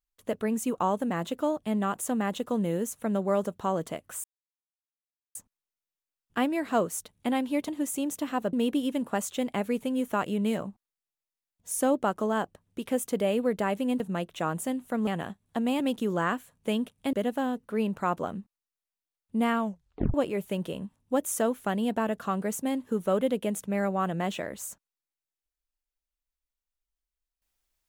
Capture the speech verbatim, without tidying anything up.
that brings you all the magical and not so magical news from the world of politics. I'm your host, and I'm here to who seems to have a maybe even question everything you thought you knew. So buckle up, because today we're diving into Mike Johnson from Atlanta, a man make you laugh, think, and bit of a green problem. Now, what you're thinking, what's so funny about a congressman who voted against marijuana measures?